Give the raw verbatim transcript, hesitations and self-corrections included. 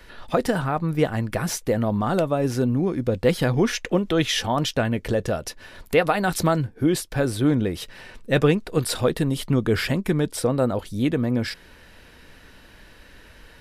Heute haben wir einen Gast, der normalerweise nur über Dächer huscht und durch Schornsteine klettert. Der Weihnachtsmann höchstpersönlich. Er bringt uns heute nicht nur Geschenke mit, sondern auch jede Menge Sch